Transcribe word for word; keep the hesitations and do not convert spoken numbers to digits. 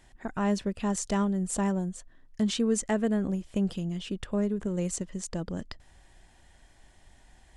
Her eyes were cast down in silence, and she was evidently thinking as she toyed with the lace of his doublet.